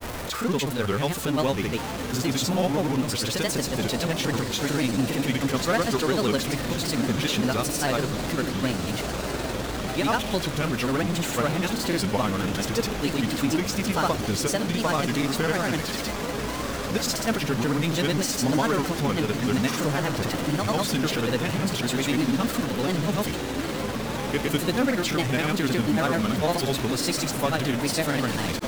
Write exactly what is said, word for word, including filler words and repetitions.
It's crucial for their health and well-being. This is a small problem of resistance to temperature extreme and can become stressed or realistic, posting conditions outside of the critical range. The optimal temperature range for a hamster's environment is typically between sixty-five to seventy-five degrees Fahrenheit. This temperature range emits moderate component of the natural habitat and helps ensure that hamsters remain comfortable and healthy. If the temperature of the hamster's environment falls below sixty-five degrees Fahrenheit,